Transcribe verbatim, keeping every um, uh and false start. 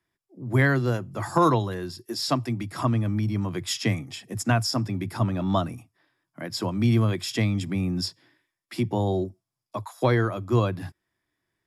where the, the hurdle is, is something becoming a medium of exchange. It's not something becoming a money, all right? So a medium of exchange means people acquire a good